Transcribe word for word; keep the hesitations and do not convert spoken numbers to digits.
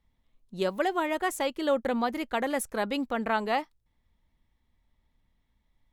எவ்வளவு அழகா சைக்கிள் ஓட்டுற மாதிரி கடலை ஸ்க்ரப்பிங் பண்றாங்க.